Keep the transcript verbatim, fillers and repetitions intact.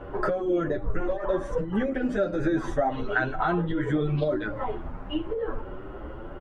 covered a plot of Newton synthesis from an unusual model.